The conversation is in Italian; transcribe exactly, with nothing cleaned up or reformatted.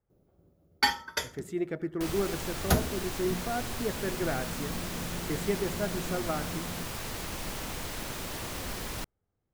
Efesini capitolo due versetto otto dice: infatti è per grazia che siete stati salvati